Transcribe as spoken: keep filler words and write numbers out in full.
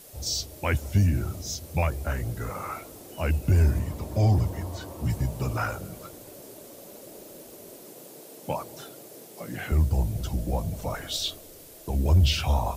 My fears, my anger. I buried all of it within the land. But I held on to one vice, the one shard